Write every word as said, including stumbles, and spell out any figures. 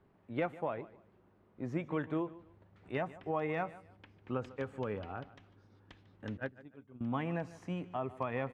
Fy is equal to Fyf plus Fyr, and that is equal to minus C alpha f